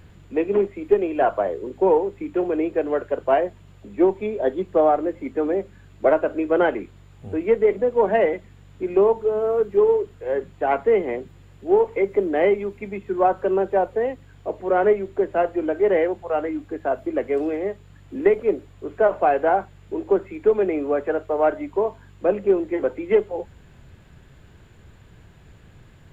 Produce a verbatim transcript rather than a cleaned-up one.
लेकिन वो सीटें नहीं ला पाए, उनको सीटों में नहीं कन्वर्ट कर पाए, जो कि अजीत पवार ने सीटों में बढ़त अपनी बना ली। तो ये देखने को है कि लोग जो चाहते हैं वो एक नए युग की भी शुरुआत करना चाहते हैं, और पुराने युग के साथ जो लगे रहे वो पुराने युग के साथ भी लगे हुए हैं, लेकिन उसका फायदा उनको सीटों में नहीं हुआ शरद पवार जी को, बल्कि उनके भतीजे को